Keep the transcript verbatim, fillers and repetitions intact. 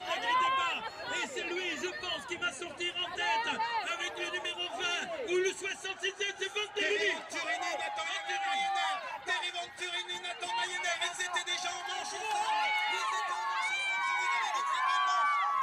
Et c'est lui, je pense, qui va sortir en tête avec le numéro vingt ou le soixante-sixième, c'est Venturini. Venturini, Nathan Mayener. Terry Venturini, Nathan Mayener. Ils étaient déjà en manche ensemble. Ils étaient en manche ensemble.